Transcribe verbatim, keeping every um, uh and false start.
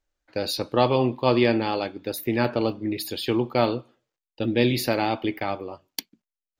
s'aprova un codi anàleg destinat a l'administració local, també li serà aplicable.